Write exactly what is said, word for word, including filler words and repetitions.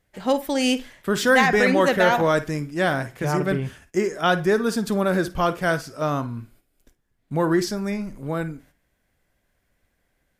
hopefully for sure he's being more careful. I think yeah, because even be. it, I did listen to one of his podcasts um more recently when